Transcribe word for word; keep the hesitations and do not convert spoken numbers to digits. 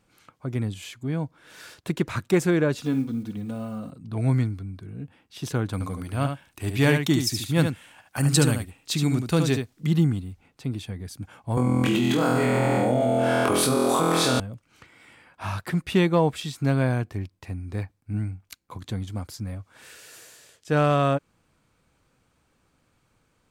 확인해 주시고요. 특히 밖에서 일하시는 분들이나 농어민 분들 시설 점검이나 대비할 게 있으시면 안전하게 지금부터 이제 미리미리 챙기셔야겠습니다. 어, 미리도 아니에요. 벌써 확 비싸요. 아, 큰 피해가 없이 지나가야 될 텐데 음, 걱정이 좀 앞서네요. 자.